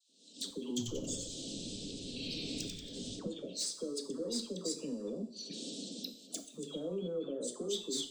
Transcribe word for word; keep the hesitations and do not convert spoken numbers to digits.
So it's a very simple scenario. We carry near the forces